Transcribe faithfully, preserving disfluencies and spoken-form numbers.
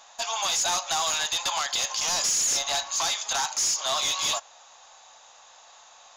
album is out now already in the market. Yes. And it had five tracks. No, you, you